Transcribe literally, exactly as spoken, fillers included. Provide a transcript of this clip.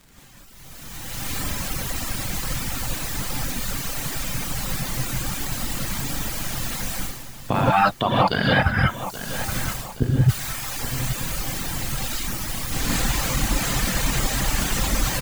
Patok.